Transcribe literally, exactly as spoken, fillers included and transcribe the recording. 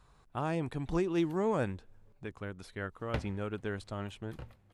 "I am completely ruined," declared the Scarecrow as he noted their astonishment.